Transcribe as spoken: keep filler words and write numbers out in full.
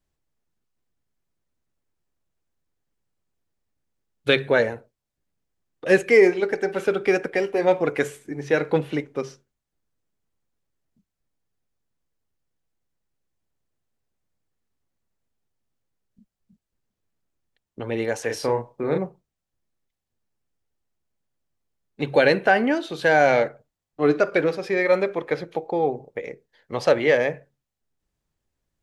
De cuál. Es que es lo que te empecé, no quería tocar el tema porque es iniciar conflictos. No me digas eso. Bueno, ¿y cuarenta años? O sea, ahorita Perú es así de grande porque hace poco, eh, no sabía, ¿eh?